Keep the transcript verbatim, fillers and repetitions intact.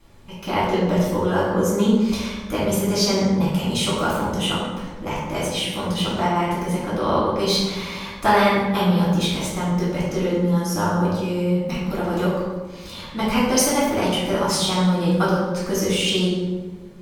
Kell többet foglalkozni. Természetesen nekem is sokkal fontosabb lett ez, és fontosabbá váltak ezek a dolgok, és talán emiatt is kezdtem többet törődni azzal, hogy mekkora vagyok. Meg hát persze ne felejtsük el azt sem, hogy egy adott közösség